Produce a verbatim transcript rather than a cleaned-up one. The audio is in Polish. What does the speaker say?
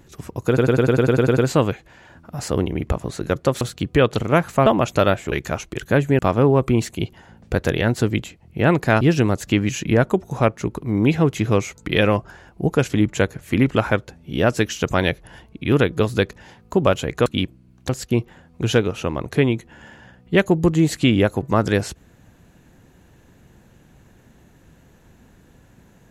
okresowych, a są nimi Paweł Zygartowski, Piotr Rachwa, Tomasz Tarasiuk, Kaszpir Kaźmir, Paweł Łapiński, Peter Jancowicz, Janka, Jerzy Mackiewicz, Jakub Kucharczuk, Michał Cichosz, Piero, Łukasz Filipczak, Filip Lachert, Jacek Szczepaniak, Jurek Gozdek, Kuba Czajkowski, Polski, Grzegorz Roman-König, Jakub Budzyński, Jakub Madrias,